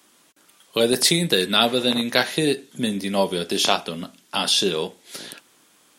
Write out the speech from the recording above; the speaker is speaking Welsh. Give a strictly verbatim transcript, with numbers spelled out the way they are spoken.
Roeddet ti'n dweud na fydden ni'n gallu mynd i nofio dydd Sadwrn a Sul.